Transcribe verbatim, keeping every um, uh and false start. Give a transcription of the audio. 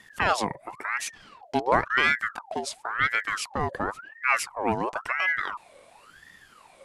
Phaser, of course, did not know that his father spoke of as Holy the Candy.